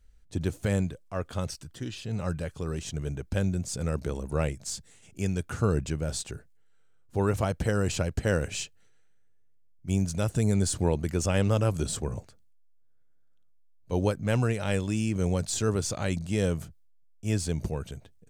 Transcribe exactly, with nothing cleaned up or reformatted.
to defend our Constitution, our Declaration of Independence, and our Bill of Rights in the courage of Esther. For if I perish, I perish means nothing in this world, because I am not of this world. But what memory I leave and what service I give is important.